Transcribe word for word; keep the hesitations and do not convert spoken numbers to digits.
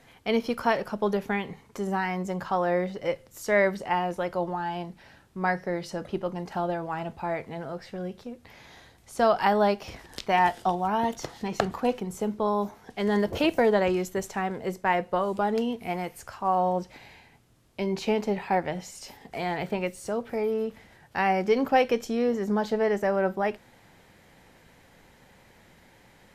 And if you cut a couple different designs and colors, it serves as like a wine marker so people can tell their wine apart, and it looks really cute. So I like that a lot. Nice and quick and simple. And then the paper that I used this time is by Bo Bunny, and it's called Enchanted Harvest. And I think it's so pretty. I didn't quite get to use as much of it as I would have liked.